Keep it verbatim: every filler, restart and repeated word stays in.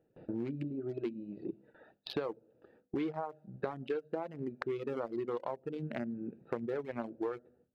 really, really easy. So we have done just that, and we created a little opening, and from there we're going to work